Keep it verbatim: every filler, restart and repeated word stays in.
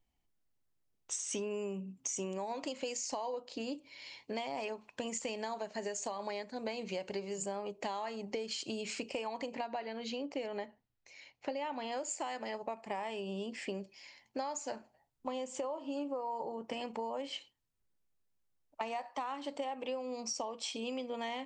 Sim, sim. Ontem fez sol aqui, né? Eu pensei, não, vai fazer sol amanhã também, vi a previsão e tal, e, deix... e fiquei ontem trabalhando o dia inteiro, né? Falei, ah, amanhã eu saio, amanhã eu vou pra praia, e enfim. Nossa, amanheceu horrível o o tempo hoje. Aí à tarde até abriu um sol tímido, né?